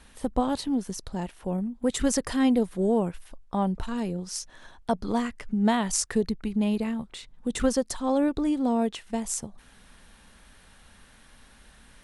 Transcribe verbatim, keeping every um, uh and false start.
the bottom of this platform, which was a kind of wharf on piles, a black mass could be made out, which was a tolerably large vessel.